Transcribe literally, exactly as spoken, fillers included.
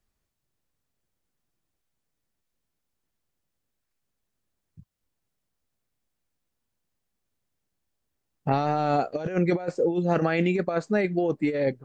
हाँ हाँ, अरे उनके पास, उस हरमाइनी के पास ना एक वो होती है,